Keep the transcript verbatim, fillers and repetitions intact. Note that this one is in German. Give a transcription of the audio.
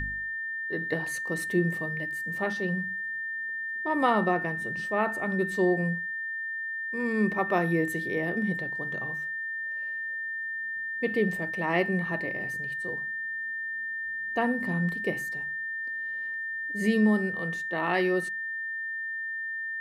das Kostüm vom letzten Fasching. Mama war ganz in Schwarz angezogen. Papa hielt sich eher im Hintergrund auf. Mit dem Verkleiden hatte er es nicht so. Dann kamen die Gäste. Simon und Darius